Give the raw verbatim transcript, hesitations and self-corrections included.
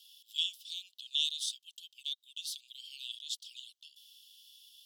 Weifang ଦୁନିଆର ସବୁଠୁ ବଡ଼ ଗୋଡ଼ି ସଂଗ୍ରହାଳୟର ସ୍ଥଳୀ ଅଟେ।